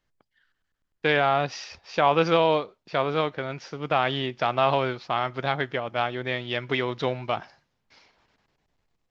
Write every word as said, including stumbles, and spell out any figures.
对啊，小小的时候小的时候可能词不达意，长大后反而不太会表达，有点言不由衷吧。